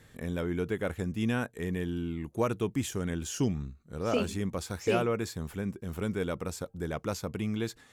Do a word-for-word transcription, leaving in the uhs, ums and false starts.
en la Biblioteca Argentina, en el cuarto piso, en el Zoom, ¿verdad? Sí, allí en Pasaje sí. Álvarez, enfrente, enfrente de la plaza, de la Plaza Pringles.